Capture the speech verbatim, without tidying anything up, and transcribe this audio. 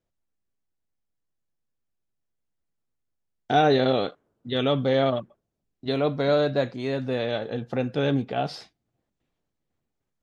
Ah, yo, yo los veo, yo los veo desde aquí, desde el frente de mi casa.